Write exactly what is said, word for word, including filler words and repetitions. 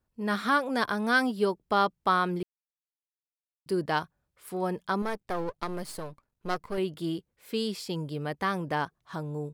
ꯅꯍꯥꯛꯅ ꯑꯉꯥꯡ ꯌꯣꯛꯄ ꯄꯥꯝꯂꯤꯕꯗꯨꯗ ꯐꯣꯟ ꯑꯃ ꯇꯧ ꯑꯃꯁꯨꯡ ꯃꯈꯣꯏꯒꯤ ꯐꯤꯁꯤꯡꯒꯤ ꯃꯇꯥꯡꯗ ꯍꯪꯎ꯫